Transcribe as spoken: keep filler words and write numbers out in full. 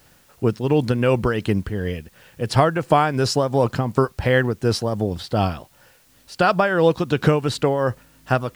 with little to no break-in period. It's hard to find this level of comfort paired with this level of style. Stop by your local Tecova store, have a